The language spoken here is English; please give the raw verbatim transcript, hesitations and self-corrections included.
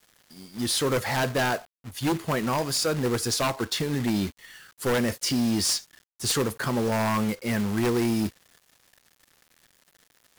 you sort of had that viewpoint, and all of a sudden there was this opportunity for N F Ts to sort of come along and really